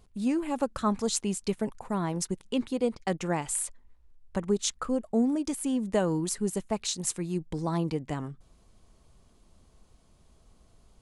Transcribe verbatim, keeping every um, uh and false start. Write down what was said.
You have accomplished these different crimes with impudent address, but which could only deceive those whose affections for you blinded them.